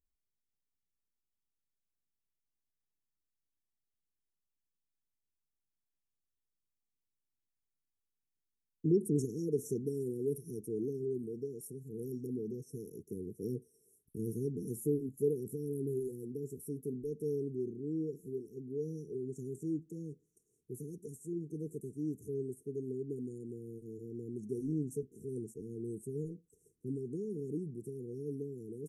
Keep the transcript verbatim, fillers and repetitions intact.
بص مش عارف صدقني يا مدحت، والله هو الموضوع الصراحة الريال ده موضوع شائك يعني فاهم. أنا ساعات بحسهم فرقة فعلا هي عندها شخصية البطل والروح والأجواء ومش عارف إيه وبتاع، وساعات تحسهم كده كتاكيت خالص كده اللي هما ما ما ما مش جايين سكة خالص يعني فاهم. الموضوع غريب بتاع الريال ده يعني.